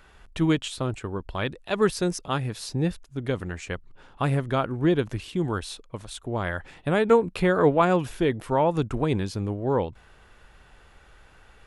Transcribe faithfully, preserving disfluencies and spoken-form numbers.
To which Sancho replied, "Ever since I have sniffed the governorship, I have got rid of the humorous of a squire, and I don't care a wild fig for all the duennas in the world."